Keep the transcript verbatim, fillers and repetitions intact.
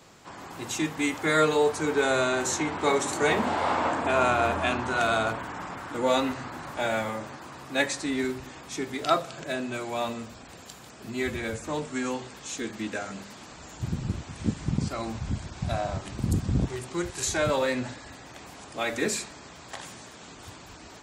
It should be parallel to the seat post frame, uh, and uh, the one uh, next to you should be up and the one near the front wheel should be down. So um, we put the saddle in like this.